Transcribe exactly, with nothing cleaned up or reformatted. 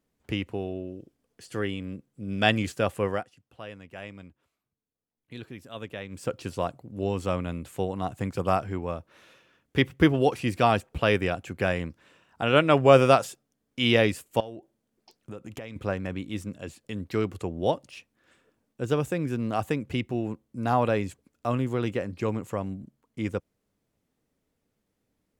people stream menu stuff where we're actually playing the game. And you look at these other games such as like Warzone and Fortnite, things like that, who are people people watch these guys play the actual game. And I don't know whether that's E A's fault that the gameplay maybe isn't as enjoyable to watch as other things. And I think people nowadays only really get enjoyment from either